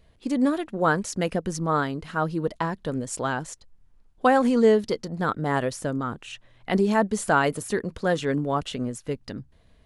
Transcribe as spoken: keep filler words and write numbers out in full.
He did not at once make up his mind how he would act on this last. While he lived, it did not matter so much, and he had besides a certain pleasure in watching his victim.